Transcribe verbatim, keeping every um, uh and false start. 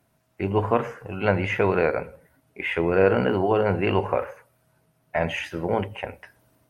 Iluxert llan d icawraren, icawraren ad uɣalen d iluxert, annect bɣun kkant.